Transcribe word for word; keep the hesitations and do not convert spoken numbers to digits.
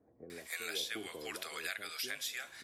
En la seva curta o llarga docència